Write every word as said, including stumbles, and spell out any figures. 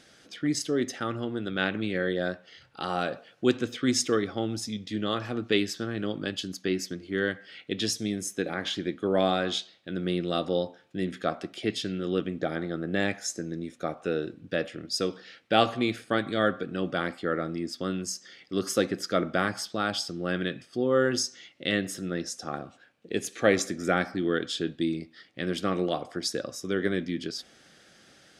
Three-story townhome in the Mattamy area. Uh, with the three-story homes, you do not have a basement. I know it mentions basement here. It just means that actually the garage and the main level, and then you've got the kitchen, the living, dining on the next, and then you've got the bedroom. So balcony, front yard, but no backyard on these ones. It looks like it's got a backsplash, some laminate floors, and some nice tile. It's priced exactly where it should be, and there's not a lot for sale, so they're going to do just